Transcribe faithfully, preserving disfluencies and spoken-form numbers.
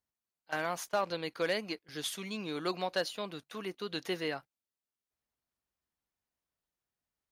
À l'instar de mes collègues, je souligne l'augmentation de tous les taux de T V A.